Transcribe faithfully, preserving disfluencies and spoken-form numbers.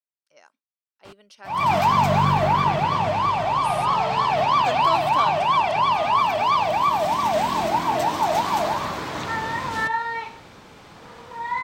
Yeah. I even checked. The golf club.